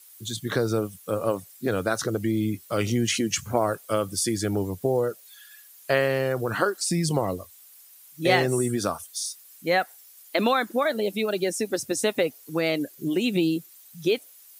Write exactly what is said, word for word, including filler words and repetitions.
just because of, of you know, that's going to be a huge, huge part of the season moving forward. And when Hurt sees Marlo yes. in Levy's office. Yep. And more importantly, if you want to get super specific, when Levy gets